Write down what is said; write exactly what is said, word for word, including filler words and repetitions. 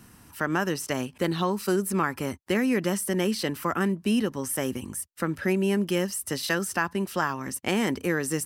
For Mother's Day, then Whole Foods Market. They're your destination for unbeatable savings. From premium gifts to show-stopping flowers and irresistible